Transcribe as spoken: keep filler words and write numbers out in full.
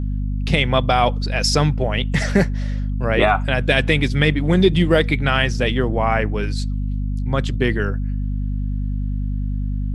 came about at some point, right? Yeah. And I, I think it's maybe, when did you recognize that your why was much bigger